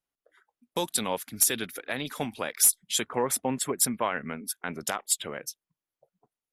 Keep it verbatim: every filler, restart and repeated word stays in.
Bogdanov considered that any complex should correspond to its environment and adapt to it.